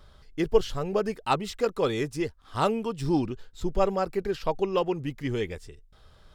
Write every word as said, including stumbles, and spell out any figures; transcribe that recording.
এরপর সাংবাদিক আবিষ্কার করে যে হাঙ্গঝুর সুপারমার্কেটের সকল লবণ বিক্রি হয়ে গেছে।